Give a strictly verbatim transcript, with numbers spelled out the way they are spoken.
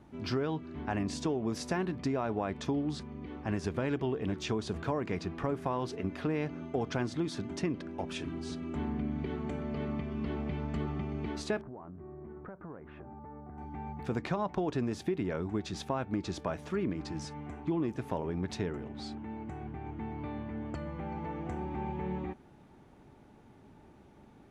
drill and install with standard D I Y tools, and is available in a choice of corrugated profiles in clear or translucent tint options. Step one. Preparation. For the carport in this video, which is five meters by three meters, you'll need the following materials.